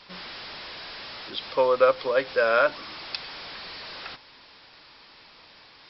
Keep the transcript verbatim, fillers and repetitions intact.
Just pull it up like that.